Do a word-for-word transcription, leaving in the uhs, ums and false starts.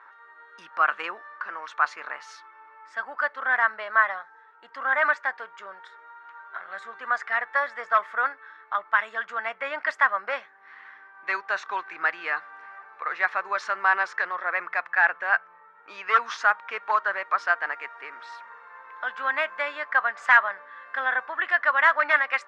I per Déu que no els passi res. Segur que tornaran bé, mare, i tornarem a estar tots junts. En les últimes cartes, des del front, el pare i el Joanet deien que estaven bé. Déu t'escolti, Maria, però ja fa dues setmanes que no rebem cap carta i Déu sap què pot haver passat en aquest temps. El Joanet deia que avançaven, que la república acabarà guanyant aquesta